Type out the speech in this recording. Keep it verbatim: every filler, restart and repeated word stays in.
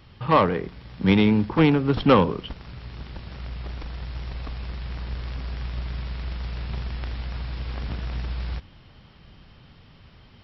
Hari, meaning Queen of the Snows.